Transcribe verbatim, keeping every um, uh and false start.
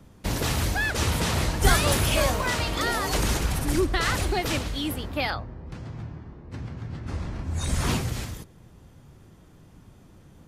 Double kill! That was an easy kill.